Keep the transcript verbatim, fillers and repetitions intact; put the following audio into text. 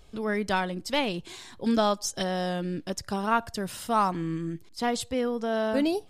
Door Darling twee. Omdat um, het karakter van... Zij speelde... Bunny?